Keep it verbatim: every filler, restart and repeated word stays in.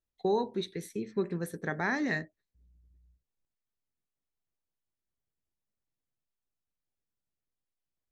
corpo específico que você trabalha?